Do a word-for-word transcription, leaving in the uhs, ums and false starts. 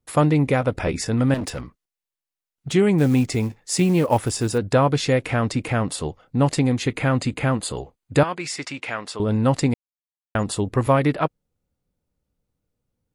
funding gather pace and momentum. During the meeting, senior officers at Derbyshire County Council, Nottinghamshire County Council, Derby City Council and Nottingham Council provided up